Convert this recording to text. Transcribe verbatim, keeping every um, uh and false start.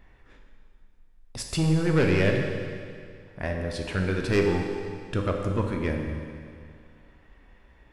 Is tea nearly ready, Ed? And as he turned to the table, took up the book again.